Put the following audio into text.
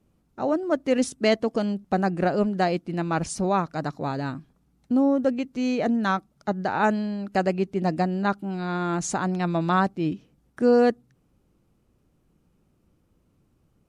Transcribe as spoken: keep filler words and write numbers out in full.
Awan mo ti respeto kung panagraem da iti namarswa kadakwada. No dagiti anak at daan kadagiti naganak nga saan nga mamati. Ket